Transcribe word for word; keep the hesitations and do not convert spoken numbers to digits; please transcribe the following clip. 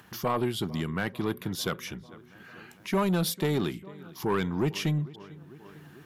Fathers of the Immaculate Conception. Join us daily for enriching